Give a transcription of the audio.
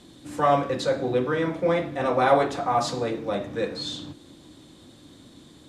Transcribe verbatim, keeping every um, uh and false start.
from its equilibrium point and allow it to oscillate like this.